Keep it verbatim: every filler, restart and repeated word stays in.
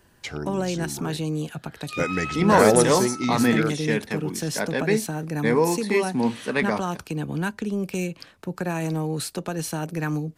olej na smažení a pak taky a měli po ruce sto padesát gramů cibule na plátky nebo na klínky, pokrájenou sto padesát gramů